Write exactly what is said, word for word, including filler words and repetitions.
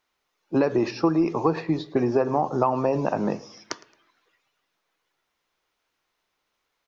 L'abbé Chollet refuse que les Allemands l'emmènent à Metz.